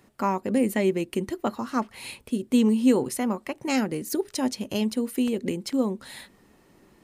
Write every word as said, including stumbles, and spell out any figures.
có cái bề dày về kiến thức và khoa học thì tìm hiểu xem có cách nào để giúp cho trẻ em châu Phi được đến trường